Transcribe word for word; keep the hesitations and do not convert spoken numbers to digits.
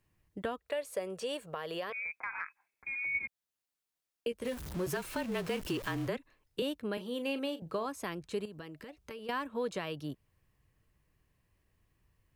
Doctor Sanjeev Balyan क्षेत्र मुजफ्फरनगर के अंदर एक महीने में गौ सैंक्चुरी बनकर तैयार हो जाएगी।